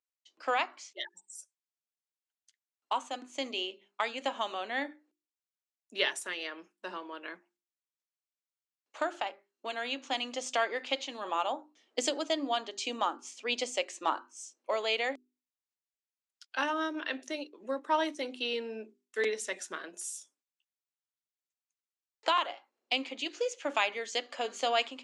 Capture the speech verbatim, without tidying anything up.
correct? Yes. Awesome. Cindy, are you the homeowner? Yes, I am the homeowner. Perfect. When are you planning to start your kitchen remodel? Is it within one to two months, three to six months, or later? Um, I'm think we're probably thinking three to six months. Got it. And could you please provide your zip code so I can